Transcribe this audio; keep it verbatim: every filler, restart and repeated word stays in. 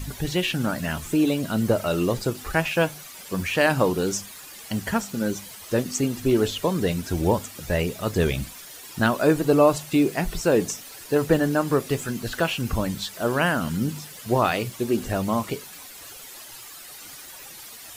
position right now, feeling under a lot of pressure from shareholders, and customers don't seem to be responding to what they are doing. Now, over the last few episodes, there have been a number of different discussion points around why the retail market